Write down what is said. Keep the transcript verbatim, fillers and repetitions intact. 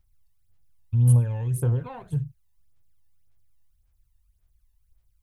Hum, É, isso é verdade.